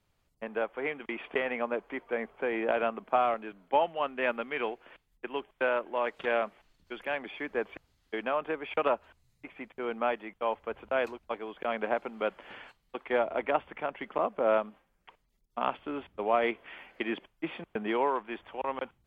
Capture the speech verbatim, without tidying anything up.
And uh, for him to be standing on that fifteenth tee, eight under par, and just bomb one down the middle, it looked uh, like uh, he was going to shoot that sixty-two. No one's ever shot a sixty-two in major golf, but today it looked like it was going to happen. But look, uh, Augusta Country Club, um, Masters, the way it is positioned and the aura of this tournament,